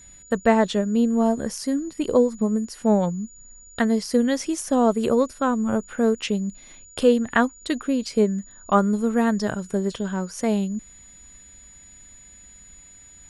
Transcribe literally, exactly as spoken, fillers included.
The badger meanwhile assumed the old woman's form, and as soon as he saw the old farmer approaching, came out to greet him on the veranda of the little house, saying,